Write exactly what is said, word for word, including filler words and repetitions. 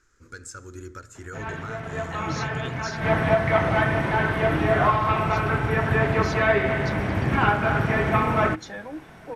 Pensavo di ripartire o domani. Cielo.